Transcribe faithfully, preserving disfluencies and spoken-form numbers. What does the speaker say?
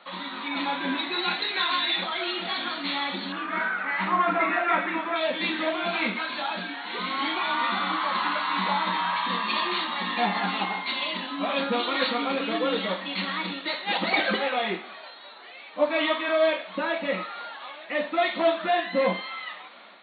Ok, yo quiero ver, ¿sabe qué? Estoy contento